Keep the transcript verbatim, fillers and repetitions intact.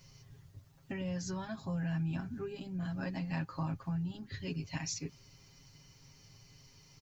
رضوان خرمیان: روی این موارد اگر کار کنیم خیلی تاثیر